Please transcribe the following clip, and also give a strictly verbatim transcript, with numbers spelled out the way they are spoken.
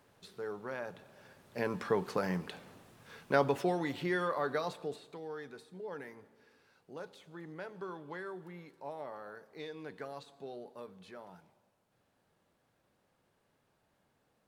They're read and proclaimed. Now, before we hear our gospel story this morning, let's remember where we are in the Gospel of John.